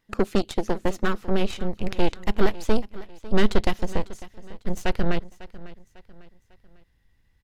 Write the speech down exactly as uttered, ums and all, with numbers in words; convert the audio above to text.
Clinical features of this malformation include epilepsy, motor deficits, and psychomotor.